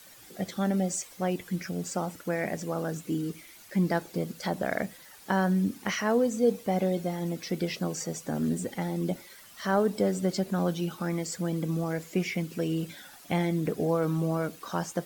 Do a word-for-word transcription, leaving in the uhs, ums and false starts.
autonomous flight control software as well as the conductive tether. Um, how is it better than traditional systems, and how does the technology harness wind more efficiently and or more cost